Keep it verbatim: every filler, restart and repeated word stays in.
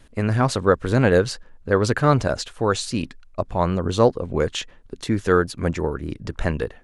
In the House of Representatives, there was a contest for a seat, upon the result of which the two-thirds majority depended.